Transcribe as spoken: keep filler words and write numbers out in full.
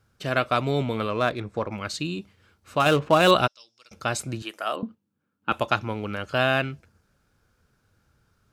cara kamu mengelola informasi, file-file atau berkas digital, apakah menggunakan